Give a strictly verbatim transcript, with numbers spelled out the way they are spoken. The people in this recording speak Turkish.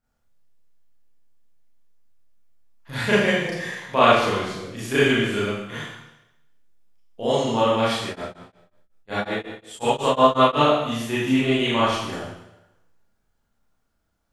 Başrolcü. İzledim, izledim. on numara maçtı ya. Yani son zamanlarda izlediğim en iyi maçtı ya.